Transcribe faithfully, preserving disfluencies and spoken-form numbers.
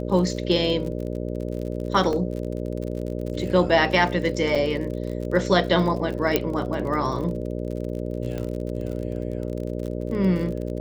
post-game huddle to yeah. go back after the day and reflect on what went right and what went wrong. Yeah, yeah, yeah, yeah. Hmm.